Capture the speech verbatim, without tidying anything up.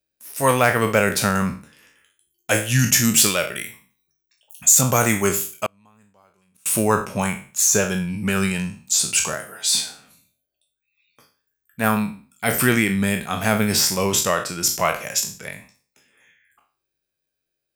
for lack of a better term, a YouTube celebrity. Somebody with a mind-boggling four point seven million subscribers. Now, I freely admit I'm having a slow start to this podcasting thing.